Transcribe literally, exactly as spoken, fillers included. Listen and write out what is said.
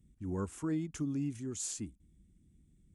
You are free to leave your seat.